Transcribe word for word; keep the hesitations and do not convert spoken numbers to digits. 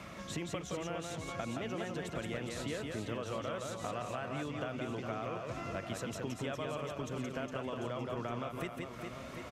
Cinc persones amb més o menys experiència, fins aleshores, a la ràdio d'àmbit local, a qui se'ns confiava la responsabilitat d'elaborar un programa fet